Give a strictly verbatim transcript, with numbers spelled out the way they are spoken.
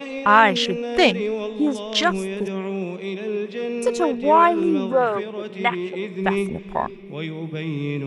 I should think he's just the... such a wily rogue would naturally fasten upon.